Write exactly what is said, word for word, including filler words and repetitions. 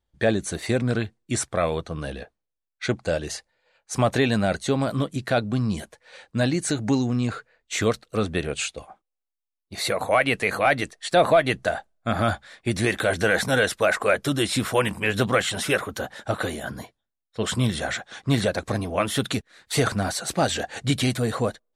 Пялятся фермеры из правого туннеля. Шептались. Смотрели на Артема, но и как бы нет. На лицах было у них черт разберет что. «И все ходит и ходит. Что ходит-то?» «Ага, и дверь каждый раз нараспашку, а оттуда сифонит, между прочим, сверху-то окаянный. Слушай, нельзя же, нельзя так про него, он все-таки всех нас спас же, детей твоих вот.